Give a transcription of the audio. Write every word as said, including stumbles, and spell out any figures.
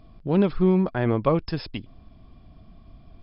one of whom I am about to speak.